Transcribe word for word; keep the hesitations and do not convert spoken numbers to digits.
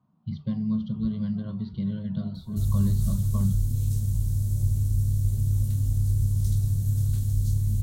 He spent most of the remainder of his career at All Souls College, Oxford.